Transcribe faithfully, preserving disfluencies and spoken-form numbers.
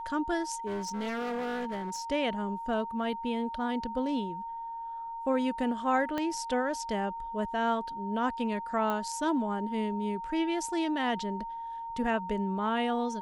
compass is narrower than stay-at-home folk might be inclined to believe, for you can hardly stir a step without knocking across someone whom you previously imagined to have been miles